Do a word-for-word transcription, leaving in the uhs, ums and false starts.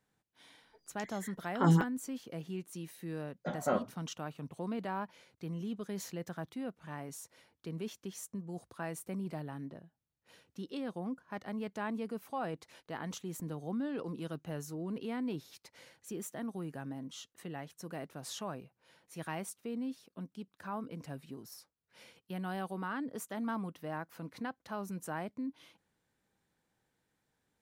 zweitausenddreiundzwanzig Aha. erhielt sie für das Lied von Storch und Dromedar den Libris Literatuurprijs, den wichtigsten Buchpreis der Niederlande. Die Ehrung hat Anjet Danje gefreut, der anschließende Rummel um ihre Person eher nicht. Sie ist ein ruhiger Mensch, vielleicht sogar etwas scheu. Sie reist wenig und gibt kaum Interviews. Ihr neuer Roman ist ein Mammutwerk von knapp tausend Seiten,